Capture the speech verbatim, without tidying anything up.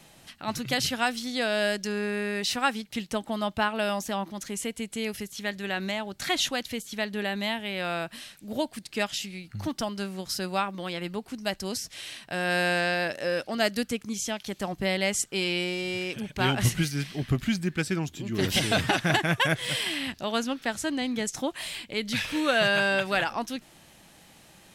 En tout cas, je suis ravie, euh, de... je suis ravie depuis le temps qu'on en parle. On s'est rencontrés cet été au Festival de la Mer, au très chouette Festival de la Mer. Et euh, gros coup de cœur, je suis contente de vous recevoir. Bon, il y avait beaucoup de matos. Euh, euh, on a deux techniciens qui étaient en P L S et ou pas. Et on peut plus, dé... on peut plus se déplacer dans le studio. Là, heureusement que personne n'a une gastro. Et du coup, euh, voilà. En tout cas.